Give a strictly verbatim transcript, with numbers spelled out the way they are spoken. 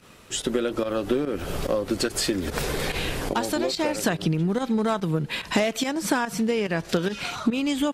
Üstü belə qaradır, adı Cəçildir. Astara şəhər sakini Murad Muradovun Həyatiyanın sahəsində yaratdığı mini